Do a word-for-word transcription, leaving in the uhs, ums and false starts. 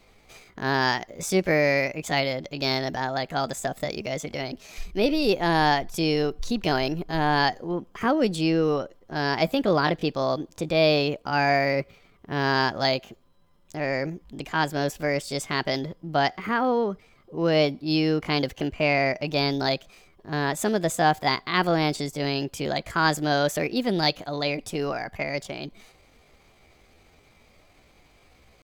Uh, super excited again about like all the stuff that you guys are doing. Maybe uh, to keep going, uh, how would you, uh, I think a lot of people today are uh, like, or the Cosmos verse just happened, but how would you kind of compare again, like uh, some of the stuff that Avalanche is doing to like Cosmos, or even like a layer two or a parachain?